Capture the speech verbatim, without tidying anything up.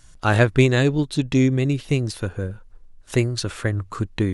I have been able to do many things for her, things a friend could do.